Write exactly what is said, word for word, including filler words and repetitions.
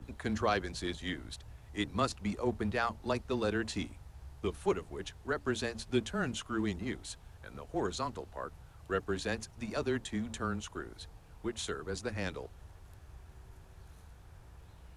contrivance is used, it must be opened out like the letter T, the foot of which represents the turn screw in use, and the horizontal part represents the other two turn screws, which serve as the handle.